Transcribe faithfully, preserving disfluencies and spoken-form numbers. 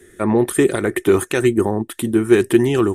a montré à l'acteur Cary Grant qui devait tenir le